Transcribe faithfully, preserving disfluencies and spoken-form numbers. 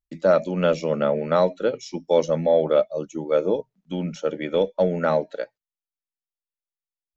Transitar d'una zona a una altra suposa moure el jugador d'un servidor a un altre.